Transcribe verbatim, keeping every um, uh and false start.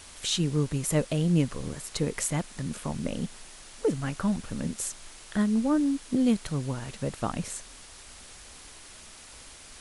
she will be so amiable as to accept them from me, with my compliments, and one little word of advice.